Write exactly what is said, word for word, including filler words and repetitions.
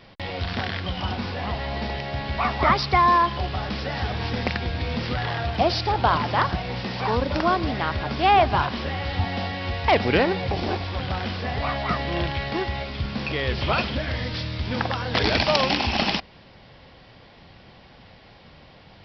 Dashta! Esta bada, skordła mi napatiewa. Hey, Bruder. Guess what? Telefon.